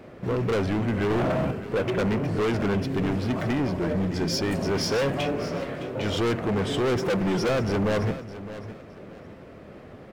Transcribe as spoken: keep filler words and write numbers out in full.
Bom, o Brasil viveu praticamente dois grandes períodos de crise, dois mil e dezesseis e dois mil e dezessete, dezoito começou a estabilizar, dezenove